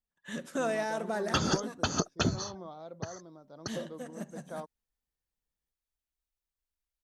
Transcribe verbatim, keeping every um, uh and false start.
Me Me voy a dar mataron con dos balazo. golpes. Sí, no, me va a dar bala, me mataron con dos golpes, chao.